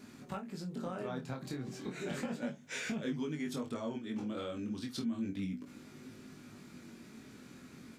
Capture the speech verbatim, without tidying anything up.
Punk sind drei. Drei Takte. Im Grunde geht es auch darum, eben äh, eine Musik zu machen, die